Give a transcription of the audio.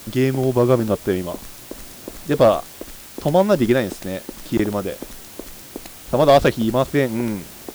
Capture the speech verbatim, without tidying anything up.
ゲームオーバー画面になったよ、今。やっぱ、止まんないといけないんですね。消えるまで。さあ、まだ朝日いません。